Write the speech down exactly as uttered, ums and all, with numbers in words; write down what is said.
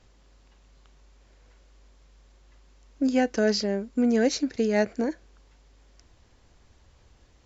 я тоже мне очень приятно